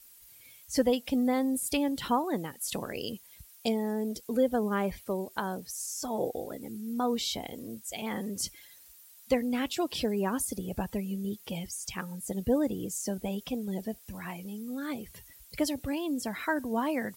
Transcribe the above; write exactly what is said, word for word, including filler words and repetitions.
so they can then stand tall in that story and live a life full of soul and emotions and their natural curiosity about their unique gifts, talents, and abilities, so they can live a thriving life. Because our brains are hardwired